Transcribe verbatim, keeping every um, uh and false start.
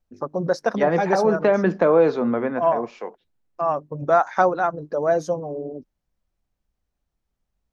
فكنت بستخدم يعني حاجه اسمها تحاول تعمل توازن ما بين الحياة اه والشغل. اه كنت بحاول اعمل توازن.